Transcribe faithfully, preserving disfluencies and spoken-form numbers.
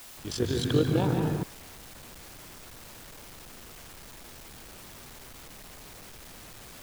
Is it as good now?